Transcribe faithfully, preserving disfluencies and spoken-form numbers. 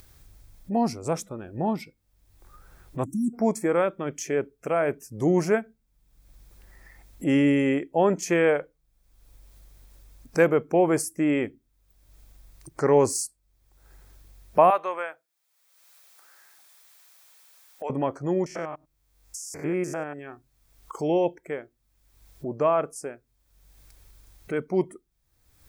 Može, zašto ne? Može. No taj put vjerojatno će trajati duže i on će tebe povesti kroz padove, odmaknuća, slizanja, klopke, udarce. To je put